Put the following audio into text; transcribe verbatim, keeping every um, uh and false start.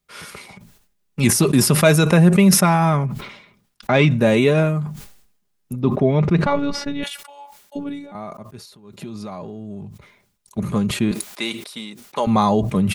Isso, isso faz até repensar a ideia do quão aplicável seria, tipo, obrigar a pessoa que usar o, o punch ter que tomar o punch